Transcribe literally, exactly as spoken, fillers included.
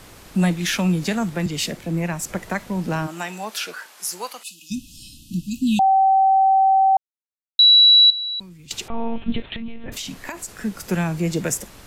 W najbliższą niedzielę odbędzie się premiera spektaklu dla najmłodszych Złotopióri. Dokładniej powieść o dziewczynie ze wsi Kack, która wiedzie bez